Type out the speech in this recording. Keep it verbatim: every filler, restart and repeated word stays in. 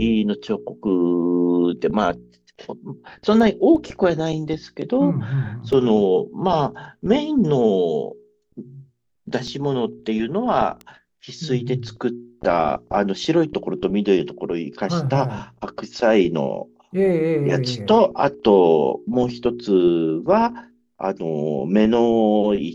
の彫刻で、まあ、そんなに大きくはないんですけど、うんうんうん、その、まあ、メインの出し物っていうのは、翡翠で作った、うん、あの白いところと緑のところを生かした白菜のやつと、はいはい、あともう一つは、あの目の